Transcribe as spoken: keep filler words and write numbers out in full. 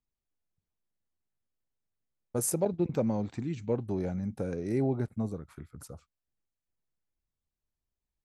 بس برضو انت ما قلتليش برضو، يعني انت ايه وجهة نظرك في الفلسفة؟